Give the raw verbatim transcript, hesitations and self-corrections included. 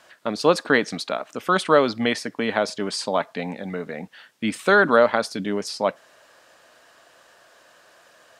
Um, so let's create some stuff. The first row is basically has to do with selecting and moving. The third row has to do with select